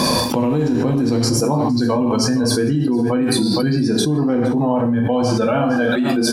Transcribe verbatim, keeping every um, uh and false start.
Paralleelselt baltisakslaste lahkumisega algas N S V Liidu valitsuse tõsised survel Punaarmee baaside rajamine kõikides